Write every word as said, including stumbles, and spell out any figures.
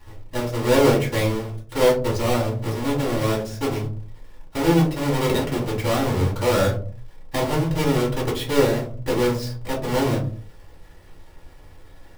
As the railway train Philip was on was leaving a large city, Irene timidly entered the drawing-room car and hesitatingly took a chair that was, at the moment,